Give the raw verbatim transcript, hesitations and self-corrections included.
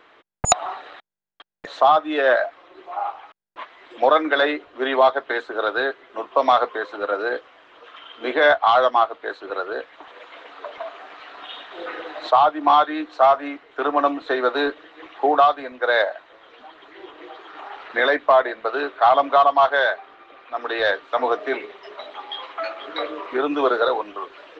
சாதிய முரண்களை விரிவாக பேசுகிறது, நுட்பமாக பேசுகிறது, மிக ஆழமாக பேசுகிறது. சாதி மாறி சாதி திருமணம் செய்வது கூடாது என்கிற நிலைப்பாடு என்பது காலம் காலமாக நம்முடைய சமூகத்தில் இருந்து வருகிற ஒன்று.